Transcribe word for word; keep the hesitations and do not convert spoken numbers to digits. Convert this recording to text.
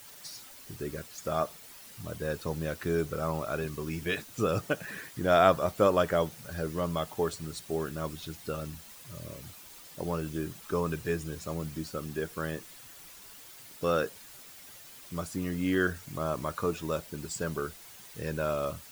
if they got to stop. My dad told me I could, but I don't. I didn't believe it. So, you know, I, I felt like I had run my course in the sport, and I was just done. Um, I wanted to go into business. I wanted to do something different. But my senior year, my, my coach left in December, and uh,